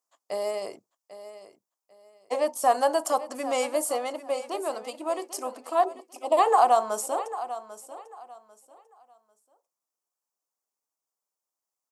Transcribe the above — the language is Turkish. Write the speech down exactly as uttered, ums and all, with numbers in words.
Eee, evet, senden de tatlı bir meyve sevmeni beklemiyordum. Peki böyle tropikal bitkilerle aran nasıl?